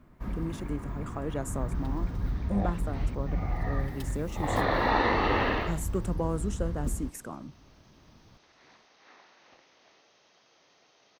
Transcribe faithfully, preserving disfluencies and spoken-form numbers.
که میشه دیتاهای خارج از سازمان، اون بحث داره از وارد ریسرچ میشه. پس دوتا بازوش داره در سی ایکس کار میکنه.